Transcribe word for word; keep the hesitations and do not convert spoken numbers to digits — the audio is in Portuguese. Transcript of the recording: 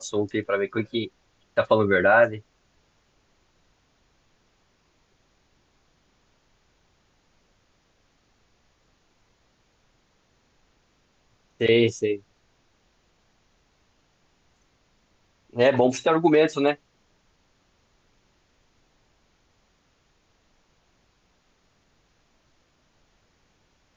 assunto aí pra ver quem que tá falando verdade. Sei, sei. É bom pra você ter argumentos, né?